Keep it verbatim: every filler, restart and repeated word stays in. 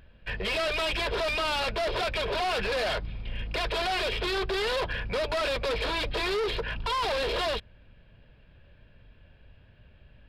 You guys might get some uh, dust-sucking frogs there. Got to let a steel deal? Nobody but sweet juice? Oh, it's so